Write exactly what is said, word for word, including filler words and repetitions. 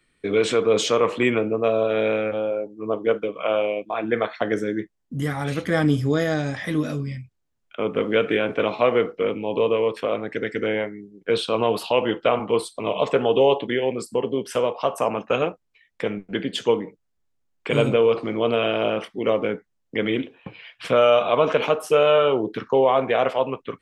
يا باشا، ده الشرف لينا ان انا ان انا بجد ابقى معلمك حاجه زي دي. دي على فكرة يعني هواية حلوة قوي يعني. أه، ده بجد يعني انت لو حابب الموضوع دوت فانا كده كده يعني ايش انا واصحابي وبتاع. بص، انا وقفت الموضوع تو بي اونست برضه بسبب حادثه عملتها. كان ببيتش باجي. الكلام اه. دوت من وانا في اولى اعدادي. جميل. فعملت الحادثه، والتركوه عندي، عارف عظمه